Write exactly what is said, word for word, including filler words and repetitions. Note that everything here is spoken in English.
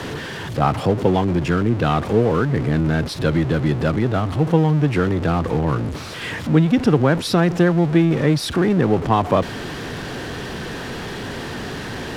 dot hope along the journey dot org. Again, that's w w w dot hope along the journey dot org. When you get to the website, there will be a screen that will pop up.